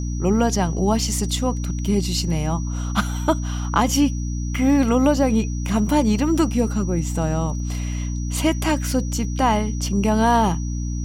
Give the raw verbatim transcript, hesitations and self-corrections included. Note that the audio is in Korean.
롤러장 오아시스 추억 돋게 해주시네요. 아직 그 롤러장이 간판 이름도 기억하고 있어요. 세탁소집 딸 진경아,